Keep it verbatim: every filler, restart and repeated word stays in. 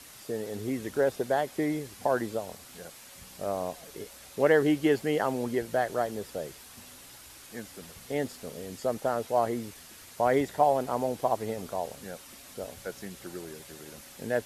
and, and he's aggressive back to you, the party's on. Yeah. Uh, whatever he gives me, I'm going to give it back right in his face. Instantly. Instantly. And sometimes while he's, while he's calling, I'm on top of him calling. Yeah. So that seems to really aggravate him. And that's